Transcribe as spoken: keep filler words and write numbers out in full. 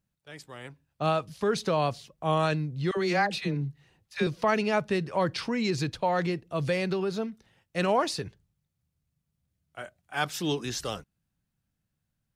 Thanks, Brian. Uh, first off, on your reaction to finding out that our tree is a target of vandalism and arson. I, absolutely stunned.